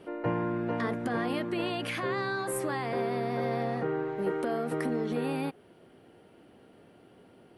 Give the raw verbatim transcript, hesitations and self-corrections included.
I'd buy a big house where we both can live.